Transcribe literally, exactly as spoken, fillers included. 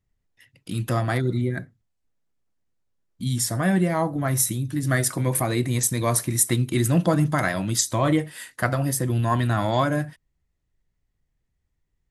Então a maioria. Isso, a maioria é algo mais simples, mas como eu falei, tem esse negócio que eles têm, eles não podem parar. É uma história, cada um recebe um nome na hora.